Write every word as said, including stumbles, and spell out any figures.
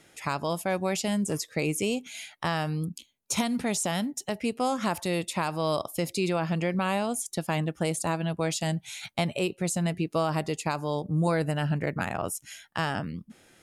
travel for abortions. It's crazy. Um, ten percent of people have to travel fifty to one hundred miles to find a place to have an abortion. And eight percent of people had to travel more than one hundred miles um,